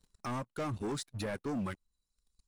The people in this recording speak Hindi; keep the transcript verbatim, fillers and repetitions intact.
आपका होस्ट जैतो मट